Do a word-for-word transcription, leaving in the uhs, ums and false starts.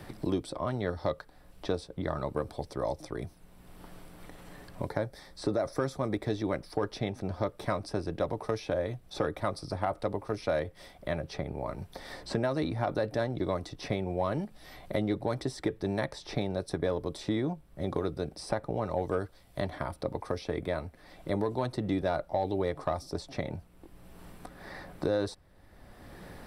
loops on your hook, just yarn over and pull through all three. Okay, so that first one, because you went four chain from the hook, counts as a double crochet, sorry counts as a half double crochet and a chain one. So now that you have that done, you're going to chain one and you're going to skip the next chain that's available to you and go to the second one over and half double crochet again, and we're going to do that all the way across this chain. The